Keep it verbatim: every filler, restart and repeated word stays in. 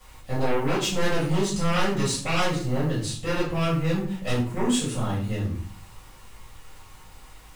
And the rich men of his time despised him, and spit upon him, and crucified him.